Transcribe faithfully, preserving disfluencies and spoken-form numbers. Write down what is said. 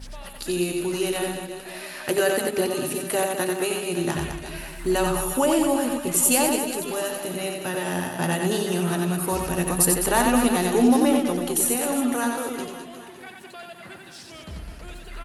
que pudieran ayudarte a planificar tal vez la, los juegos especiales que puedas tener para, para niños, a lo mejor para concentrarlos en algún momento, aunque sea un rato